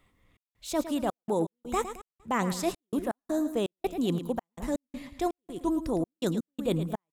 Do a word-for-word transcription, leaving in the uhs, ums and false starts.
Sau khi đọc bộ quy tắc, bạn sẽ hiểu rõ hơn về trách nhiệm của bản thân trong việc tuân thủ những quy định và